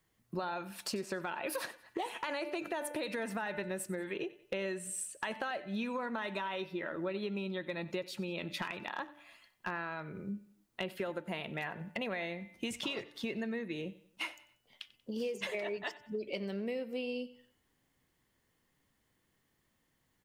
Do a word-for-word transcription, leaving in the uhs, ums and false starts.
love to survive. Yeah. And I think that's Pedro's vibe in this movie is, I thought you were my guy here. What do you mean you're going to ditch me in China? Um, I feel the pain, man. Anyway, he's cute, cute in the movie. He is very cute in the movie.